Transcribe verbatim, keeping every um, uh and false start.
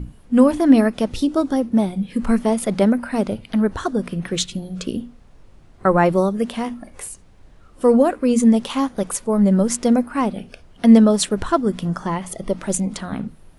North America peopled by men who profess a democratic and republican Christianity. Arrival of the Catholics. For what reason the Catholics form the most democratic and the most republican class at the present time.